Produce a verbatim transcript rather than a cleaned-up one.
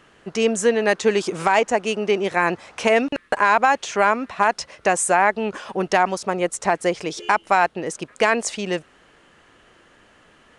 In dem Sinne natürlich weiter gegen den Iran kämpfen. Aber Trump hat das Sagen und da muss man jetzt tatsächlich abwarten. Es gibt ganz viele